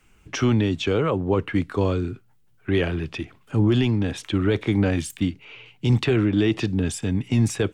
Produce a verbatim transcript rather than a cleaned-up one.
true nature of what we call reality, a willingness to recognize the interrelatedness and inseparability